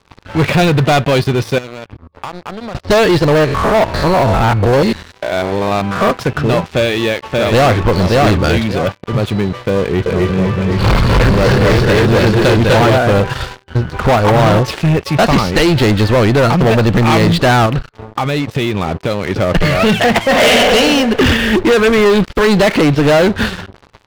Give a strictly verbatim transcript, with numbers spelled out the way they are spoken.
We're kind of the bad boys of the server. I'm, I'm in my thirties and I wear Crocs. I'm not a bad boy. Yeah, well, um, Crocs are cool. Not thirty yet. thirty. They are, you put them in the loser. Imagine being thirty. thirty, thirty. Don't die for quite a while. thirty-five. That's your stage age as well. You don't have the one where they bring the age down. I'm eighteen, lad. Don't know what you're talking about. eighteen? Yeah, maybe three decades ago.